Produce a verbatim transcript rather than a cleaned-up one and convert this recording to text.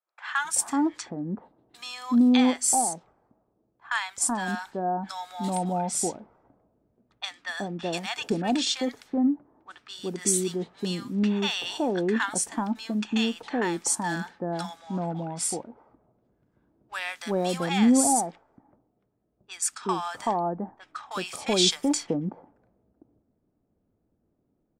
constant mu s times the normal force. And the kinetic friction would be the same mu k, a constant mu k times the normal force, where the mu s is called the coefficient